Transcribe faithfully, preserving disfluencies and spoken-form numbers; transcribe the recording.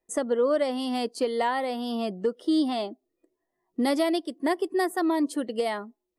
सब रो रहे हैं, चिल्ला रहे हैं, दुखी हैं। न जाने कितना कितना सामान छूट गया।